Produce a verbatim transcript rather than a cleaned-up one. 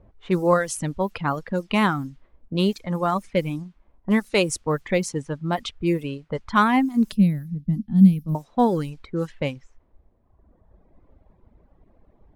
She wore a simple calico gown, neat and well-fitting, and her face bore traces of much beauty that time and care had been unable wholly to efface.